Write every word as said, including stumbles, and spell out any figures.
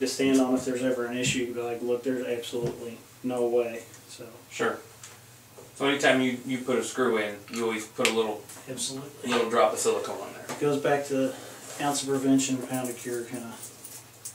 to stand on if there's ever an issue. You'd be like, look, there's absolutely no way. So sure. So anytime you, you put a screw in, you always put a little absolutely little drop of silicone on there. It goes back to ounce of prevention, pound of cure kind of